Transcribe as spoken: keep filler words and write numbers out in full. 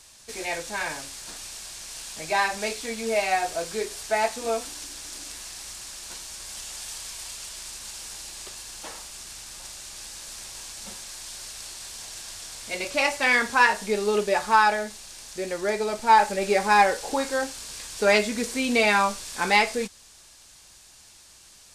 chicken at a time. And guys, make sure you have a good spatula. And the cast iron pots get a little bit hotter than the regular pots, and they get hotter quicker. So as you can see now, I'm actually